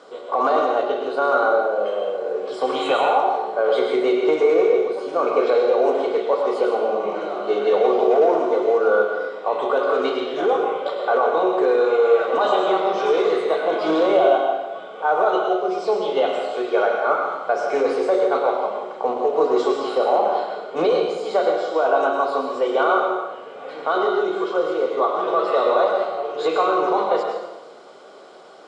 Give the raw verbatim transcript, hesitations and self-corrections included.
Quand même, il y en a quelques-uns euh, qui sont différents. Euh, j'ai fait des télés aussi dans lesquels j'avais des rôles qui n'étaient pas spécialement des, des rôles drôles, des rôles euh, en tout cas de comédie pure. Alors donc, euh, moi j'aime bien vous jouer, j'espère continuer à, à avoir des propositions diverses, je dirais, hein, parce que c'est ça qui est important, qu'on me propose des choses différentes. Mais si j'avais le choix, là maintenant si on me disait, il y a un, un des deux, il faut choisir, et tu n'auras plus le droit de faire le reste, j'ai quand même une grande pression.